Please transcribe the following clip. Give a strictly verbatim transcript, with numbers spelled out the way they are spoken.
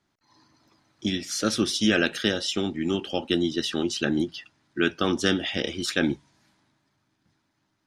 Il s'associe à la création d'une autre organisation islamique, le Tanzeem e Islami.